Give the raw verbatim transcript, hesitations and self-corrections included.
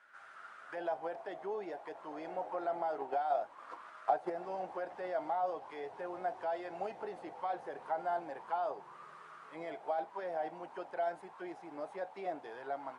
de las fuertes lluvias que tuvimos por la madrugada, haciendo un fuerte llamado que esta es una calle muy principal cercana al mercado, en el cual pues hay mucho tránsito y si no se atiende de la manera